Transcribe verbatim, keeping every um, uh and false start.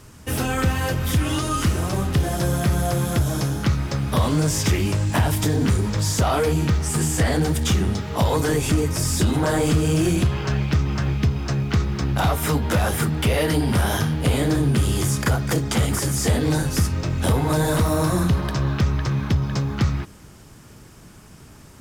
On the street, afternoon, sorry, it's the scent of June. All the hits to my head. I feel bad for getting my enemies. Got the tanks, it's endless, oh my heart.